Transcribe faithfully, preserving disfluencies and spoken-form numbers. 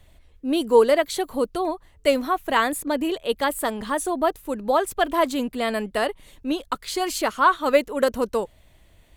मी गोलरक्षक होतो तेव्हा फ्रान्समधील एका संघासोबत फुटबॉल स्पर्धा जिंकल्यानंतर मी अक्षरशः हवेत उडत होतो.